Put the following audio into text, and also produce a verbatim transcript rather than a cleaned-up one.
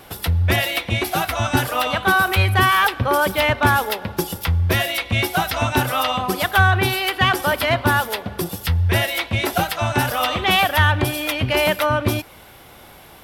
Periquito con arroz. Yo comí sancocho de pavo. Periquito con arroz. Yo comí sancocho de pavo. Periquito con arroz. Y me ramí que comí.